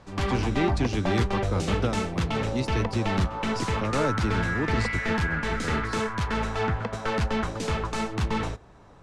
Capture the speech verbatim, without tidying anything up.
Тяжелее, тяжелее пока на данный момент. Есть отдельные сектора, отдельные отрасли, которым пытаются.